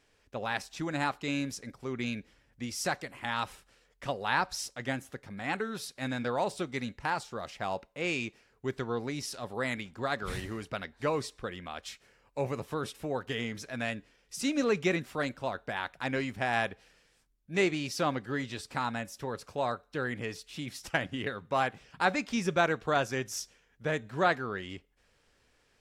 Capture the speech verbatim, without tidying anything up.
The last two and a half games, including the second half collapse against the Commanders, and then they're also getting pass rush help, A, with the release of Randy Gregory, who has been a ghost pretty much over the first four games, and then seemingly getting Frank Clark back. I know you've had maybe some egregious comments towards Clark during his Chiefs tenure, but I think he's a better presence than Gregory.